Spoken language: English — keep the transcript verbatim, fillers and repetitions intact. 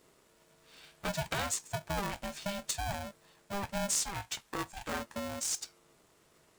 but to ask the boy if he too were in search of the darker mist.